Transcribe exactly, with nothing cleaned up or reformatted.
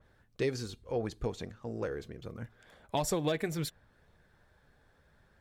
Davis is always posting hilarious memes on there. Also, like and subscribe.